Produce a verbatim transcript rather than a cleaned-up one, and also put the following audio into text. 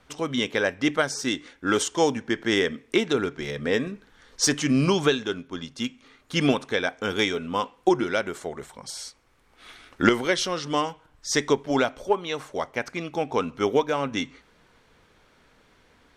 bien qu'elle a dépassé le score du P P M et de l'E P M N, c'est une nouvelle donne politique qui montre qu'elle a un rayonnement au-delà de Fort-de-France. Le vrai changement, c'est que pour la première fois, Catherine Conconne peut regarder